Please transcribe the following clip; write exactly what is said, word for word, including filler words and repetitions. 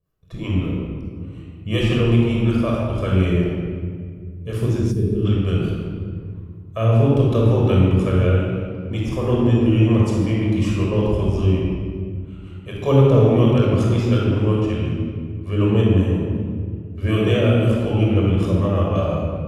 מתאים לו. יש שלא מגיעים לכך בחייהם. איפה זה סדר ליבך? אהבות או תבות היו בחיי, ניצחונות נדירים עצובים וכישלונות חוזרים. את כל הטעויות אני מכניס לדמויות שלי, ולומד מהם, ויודע איך קוראים למלחמה הבאה.